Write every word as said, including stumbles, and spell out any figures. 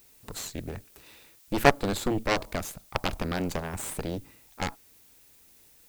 possibile. Di fatto nessun podcast, a parte Mangianastri, ha